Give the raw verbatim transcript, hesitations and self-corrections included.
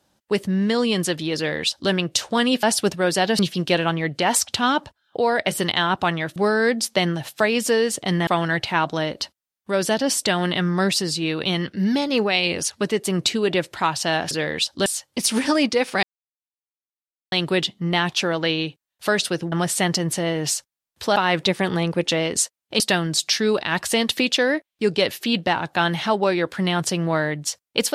with millions of users, Learning twenty plus with Rosetta. You can get it on your desktop or as an app on your words, then the phrases, and the phone or tablet. Rosetta Stone immerses you in many ways with its intuitive processors. It's really different. Language naturally, first with with sentences, plus five different languages. In Stone's true accent feature, you'll get feedback on how well you're pronouncing words. It's